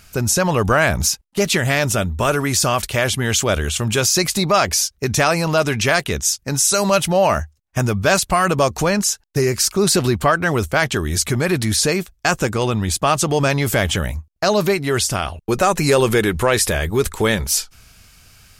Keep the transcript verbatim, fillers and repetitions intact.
than similar brands. Get your hands on buttery soft cashmere sweaters from just sixty bucks, Italian leather jackets, and so much more. And the best part about Quince, they exclusively partner with factories committed to safe, ethical, and responsible manufacturing. Elevate your style without the elevated price tag with Quince.